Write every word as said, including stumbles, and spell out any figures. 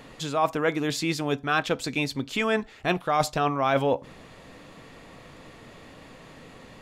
Is off the regular season with matchups against MacEwan and crosstown rival